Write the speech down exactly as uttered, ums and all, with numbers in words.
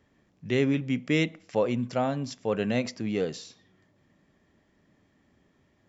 they will be paid for in tranches for the next two years